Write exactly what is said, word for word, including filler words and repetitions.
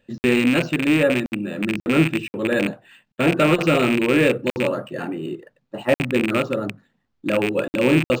زي الناس اللي هي من من زمان في الشغلانه. فانت مثلا من وجهه نظرك يعني تحب ان مثلا لو لو انت